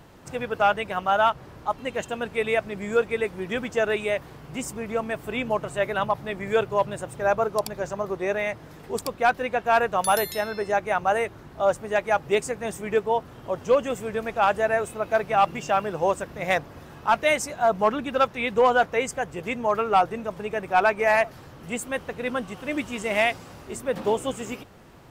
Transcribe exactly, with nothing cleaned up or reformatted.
इसके भी बता दें कि हमारा अपने कस्टमर के लिए, अपने व्यूअर के लिए एक वीडियो भी चल रही है, जिस वीडियो में फ्री मोटरसाइकिल हम अपने व्यूअर को, अपने सब्सक्राइबर को, अपने कस्टमर को दे रहे हैं। उसको क्या तरीकाकार है तो हमारे चैनल पे जाके, हमारे इसमें जाके आप देख सकते हैं इस वीडियो को, और जो जो उस वीडियो में कहा जा रहा है उस प्रकार के आप भी शामिल हो सकते हैं। आते हैं इस मॉडल की तरफ। तो ये दो हज़ार तेईस का जदीद मॉडल लालदीन कंपनी का निकाला गया है, जिसमें तकरीबन जितनी भी चीज़ें हैं इसमें दो सौ सीसी की